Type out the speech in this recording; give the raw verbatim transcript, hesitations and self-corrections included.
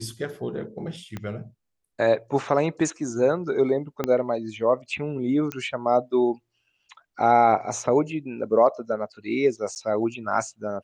isso que é folha comestível, né? É, por falar em pesquisando, eu lembro quando eu era mais jovem, tinha um livro chamado A, a Saúde Brota da Natureza, a Saúde Nasce da